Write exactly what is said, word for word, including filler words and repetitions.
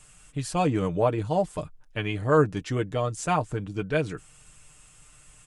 He saw you in Wadi Halfa, and he heard that you had gone south into the desert.